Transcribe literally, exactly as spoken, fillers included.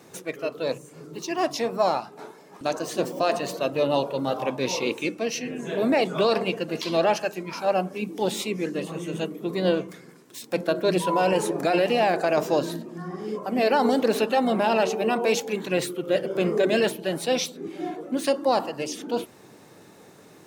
spectatori. Deci era ceva. Dacă se face stadion, automat trebuie și echipă și lumea e dornică. Deci în oraș ca Timișoara e imposibil deci, să, să vină spectatorii, să mai ales galeria aia care a fost. Am eram mândru, stăteam în Meala și veneam pe aici printre studen- prin cămiile studențești. Nu se poate, deci toți